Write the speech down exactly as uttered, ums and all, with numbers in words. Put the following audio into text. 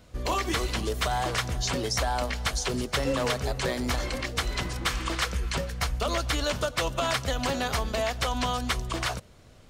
ile pala, shile sawa, sonipenda watapenda. Todo kile toto bate mwene ombea tomoni.